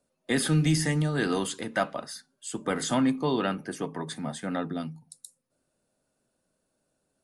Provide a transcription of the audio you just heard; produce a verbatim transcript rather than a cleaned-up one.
Es un diseño de dos etapas, supersónico durante su aproximación al blanco.